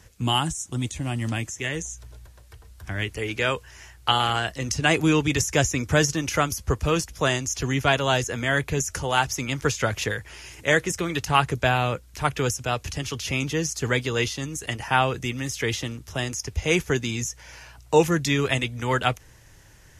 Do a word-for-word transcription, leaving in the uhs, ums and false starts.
Moss, let me turn on your mics, guys. All right, there you go. Uh, and tonight we will be discussing President Trump's proposed plans to revitalize America's collapsing infrastructure. Eric is going to talk about talk to us about potential changes to regulations and how the administration plans to pay for these overdue and ignored up.